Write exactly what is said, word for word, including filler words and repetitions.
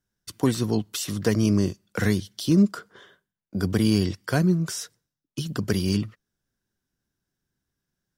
использовал псевдонимы Рэй Кинг, Габриэль Каммингс и Габриэль.